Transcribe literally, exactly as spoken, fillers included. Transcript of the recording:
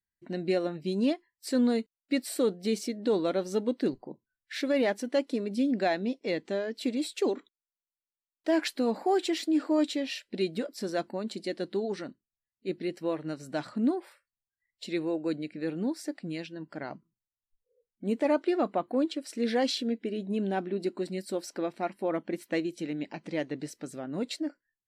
белом вине ценой пятьсот десять долларов за бутылку. Швыряться такими деньгами — это чересчур. Так что, хочешь не хочешь, придется закончить этот ужин. И, притворно вздохнув, чревоугодник вернулся к нежным крабам. Неторопливо покончив с лежащими перед ним на блюде кузнецовского фарфора представителями отряда беспозвоночных,